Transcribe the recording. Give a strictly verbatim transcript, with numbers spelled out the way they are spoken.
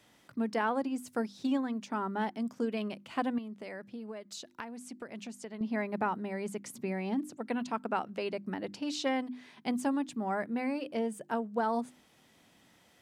modalities for healing trauma, including ketamine therapy, which I was super interested in hearing about Mary's experience. We're going to talk about Vedic meditation and so much more. Mary is a wealth